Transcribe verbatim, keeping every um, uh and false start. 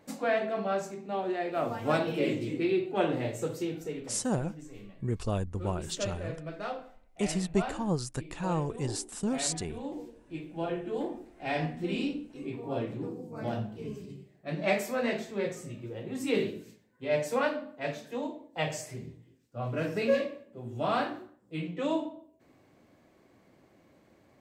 Square का मास कितना हो जाएगा वन केजी, इक्वल है, सबसे सही। Sir, replied the wise child, it is because the cow is thirsty. Equal to m three equal to one kg. And x one, x two, x three की values ये रही, ये x one, x two, x three, तो हम रख देंगे तो one into